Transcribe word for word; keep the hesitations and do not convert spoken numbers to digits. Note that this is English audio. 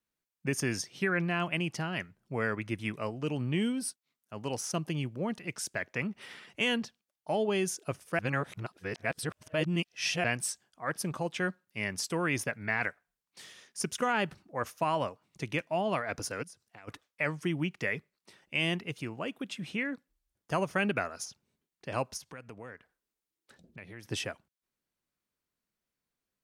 This is Here and Now Anytime, where we give you a little news, a little something you weren't expecting, and always a fresh events, arts and culture, and stories that matter. Subscribe or follow to get all our episodes out every weekday. And if you like what you hear, tell a friend about us to help spread the word. Now here's the show.